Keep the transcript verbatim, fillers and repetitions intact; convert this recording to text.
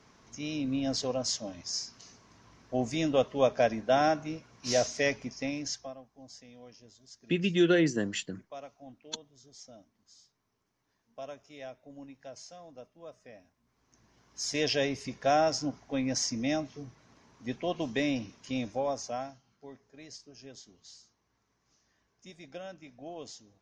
ti em minhas orações, ouvindo a tua caridade e a fé que tens para com o Senhor Jesus Cristo. Bir videoda izlemiştim. Para com todos os santos, para que a comunicação da tua fé seja eficaz no conhecimento de todo o bem que em vós há por Cristo Jesus. Tive grande gozo